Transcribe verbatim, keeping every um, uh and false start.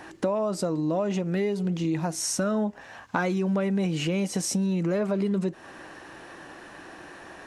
tosa, loja mesmo de ração, aí uma emergência assim, leva ali no